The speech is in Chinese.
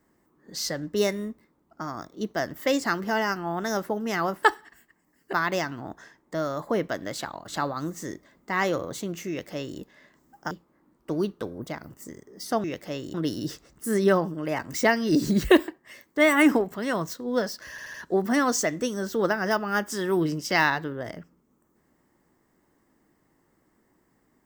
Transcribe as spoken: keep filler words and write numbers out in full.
神编呃一本非常漂亮哦，那个封面还会发亮哦的绘本的小小王子，大家有兴趣也可以呃读一读，这样子送也可以，送礼自用两相宜。对啊，因为我朋友出了，我朋友审定的书，我当然要帮他置入一下，对不对？